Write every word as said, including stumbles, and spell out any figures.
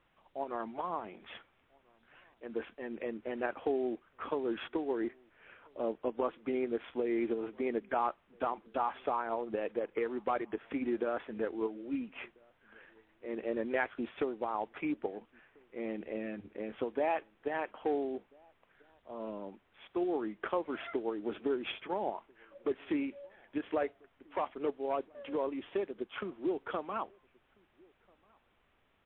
on our minds, and this and, and, and that whole colored story of, of us being the slaves, of us being a do, do, docile, that, that everybody defeated us and that we're weak and, and a naturally servile people. And, and, and so that that whole um, story, cover story, was very strong. But see, just like the Prophet Noble Drew Ali said, that the truth will come out.